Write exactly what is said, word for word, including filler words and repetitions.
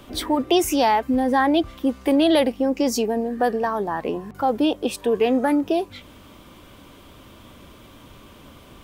छोटी सी ऐप न जाने कितने लड़कियों के जीवन में बदलाव ला रही है। कभी स्टूडेंट बन के